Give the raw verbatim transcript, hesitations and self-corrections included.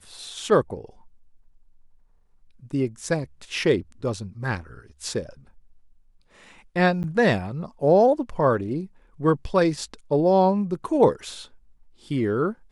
circle. The exact shape doesn't matter, it said. And then all the party were placed along the course, here